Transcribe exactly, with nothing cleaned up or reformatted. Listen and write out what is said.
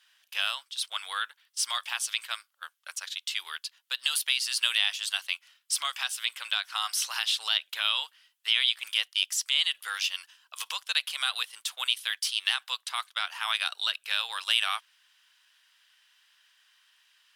Go, just one word, Smart Passive Income, or that's actually two words, but no spaces, no dashes, nothing. smart passive income dot com slash let go. There you can get the expanded version of a book that I came out with in twenty thirteen. That book talked about how I got let go or laid off.